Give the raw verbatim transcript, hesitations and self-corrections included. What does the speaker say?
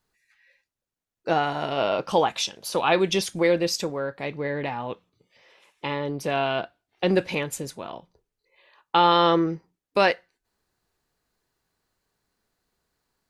uh, collection. So I would just wear this to work. I'd wear it out, and uh, and the pants as well. Um, but